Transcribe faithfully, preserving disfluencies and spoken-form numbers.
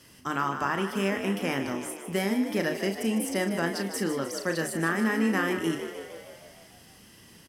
on all body care and candles. Then get a fifteen stem bunch of tulips for just nine ninety-nine each.